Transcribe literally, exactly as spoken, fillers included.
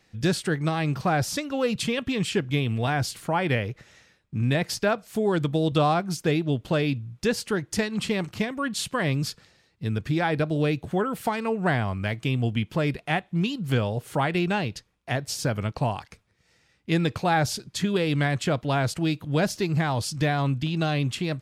District nine Class Single A Championship game last Friday. Next up for the Bulldogs, they will play District ten champ Cambridge Springs in the P I A A quarterfinal round. That game will be played at Meadville Friday night at seven o'clock. In the Class two A matchup last week, Westinghouse down D nine champ